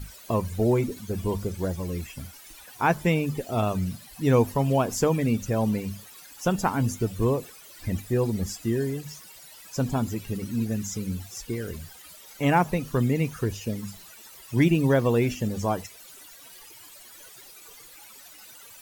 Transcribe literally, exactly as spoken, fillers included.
avoid the book of Revelation. I think, um, you know, from what so many tell me, sometimes the book can feel mysterious. Sometimes it can even seem scary. And I think for many Christians, reading Revelation is like